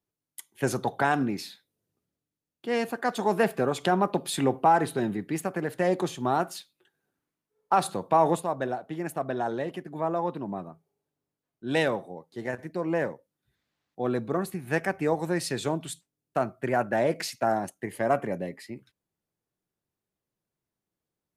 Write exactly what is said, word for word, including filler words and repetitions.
θες να το κάνεις και θα κάτσω εγώ δεύτερος και άμα το ψιλοπάρεις το εμ βι πι στα τελευταία είκοσι μάτς, άστο, πάω εγώ στο αμπελα... πήγαινε στα Αμπελαλέ και την κουβαλάω εγώ την ομάδα. Λέω εγώ. Και γιατί το λέω. Ο Λεμπρόν στη δέκατη όγδοη σεζόν του στα τριάντα έξι, τα τρυφερά τριάντα έξι,